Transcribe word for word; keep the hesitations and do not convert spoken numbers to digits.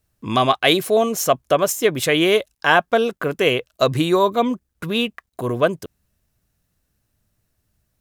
मम ऐफोन् सप्तमस्य विषये आपल् कृते अभियोगं ट्वीट् कुर्वन्तु।